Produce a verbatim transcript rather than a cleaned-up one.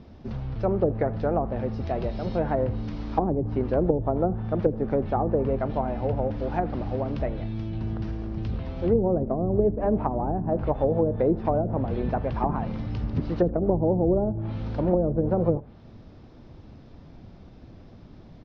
針對腳掌落地去設計嘅，咁佢係口鞋嘅前掌部分啦，咁着住佢抓地嘅感覺係好好，好輕同埋好穩定嘅。對於我嚟講 Wave Empower 咧係一個好好嘅比賽啦同埋練習嘅跑鞋，試着感覺好好啦，咁我有信心佢。